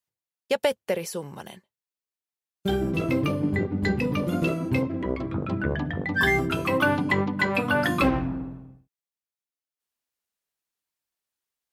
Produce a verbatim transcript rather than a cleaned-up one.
ja Petteri Summanen.